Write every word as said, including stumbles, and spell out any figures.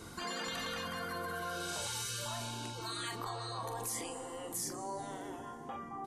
愛過情重